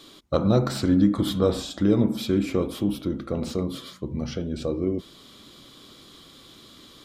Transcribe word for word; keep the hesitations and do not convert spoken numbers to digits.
Однако среди государств-членов все еще отсутствует консенсус в отношении созыва